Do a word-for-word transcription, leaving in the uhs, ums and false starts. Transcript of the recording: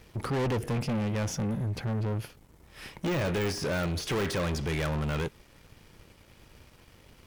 creative thinking, I guess, in, in terms of... Yeah, there's um, storytelling's a big element of it.